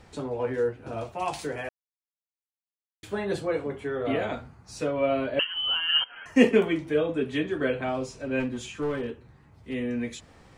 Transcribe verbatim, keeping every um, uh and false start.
son-in-law here, uh, Foster, has. Explain this way what you're. Uh, yeah. So uh, we build a gingerbread house and then destroy it in. Ex